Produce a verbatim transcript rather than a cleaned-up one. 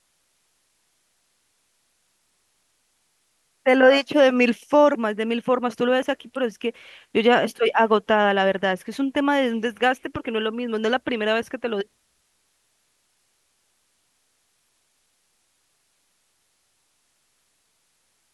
Te lo he dicho de mil formas, de mil formas. Tú lo ves aquí, pero es que yo ya estoy agotada, la verdad. Es que es un tema de un desgaste porque no es lo mismo. No es la primera vez que te lo digo.